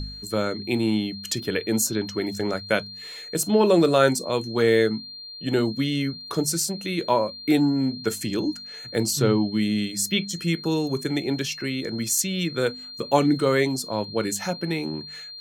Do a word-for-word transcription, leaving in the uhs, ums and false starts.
um, any particular incident or anything like that. It's more along the lines of where, you know, we consistently are in the field. And so mm. we speak to people within the industry and we see the, the ongoings of what is happening.